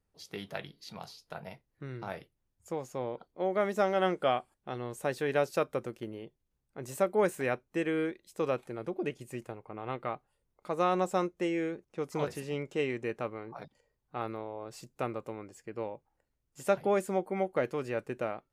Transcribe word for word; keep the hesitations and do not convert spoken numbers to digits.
していたりしましたね、うん、はい。そうそう大神さんがなんかあの最初いらっしゃった時に自作 オーエス やってる人だっていうのはどこで気づいたのかな。なんか風穴さんっていう共通の知人経由で多分、はい、あの知ったんだと思うんですけど、自作 オーエス 黙々会当時やってた